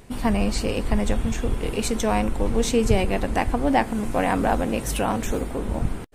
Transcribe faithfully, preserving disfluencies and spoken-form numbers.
এখানে এসে এখানে যখন এসে জয়েন করব সেই জায়গাটা দেখাবো, দেখানোর পরে আমরা আবার নেক্সট রাউন্ড শুরু করব।